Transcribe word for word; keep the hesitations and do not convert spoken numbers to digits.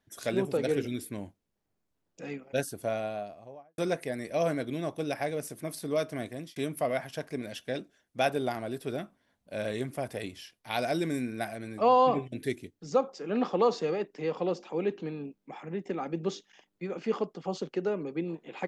تخلفه في نقطة الاخر جون إيجابية. سنو. أيوه أيوه. بس فهو عايز اقول لك يعني اه هي مجنونه وكل حاجه، بس في نفس الوقت ما كانش ينفع باي شكل من الاشكال بعد اللي عملته ده آه، ينفع تعيش على الاقل من من الجيل اه المنطقي. بالظبط، لان خلاص هي بقت، هي خلاص اتحولت من محرريه العبيد. بص، بيبقى في خط فاصل كده ما بين الحاجه